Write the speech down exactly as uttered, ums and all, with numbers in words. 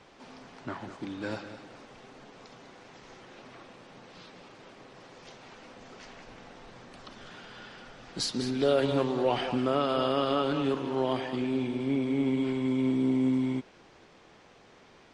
نحن في الله بسم الله الرحمن الرحيم